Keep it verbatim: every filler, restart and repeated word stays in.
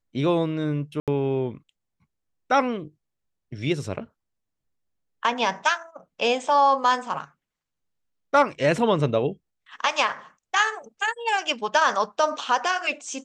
이거는 좀 땅 위에서 살아? 아니야, 땅에서만 살아. 땅에서만 산다고? 아니야, 땅, 땅이라기보단 어떤 바닥을